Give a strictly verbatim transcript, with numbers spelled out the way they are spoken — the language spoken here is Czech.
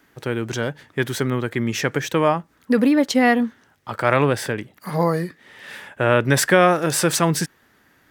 A to je dobře. Je tu se mnou taky Míša Peštová. Dobrý večer. A Karel Veselý. Ahoj. Dneska se v Soundsystem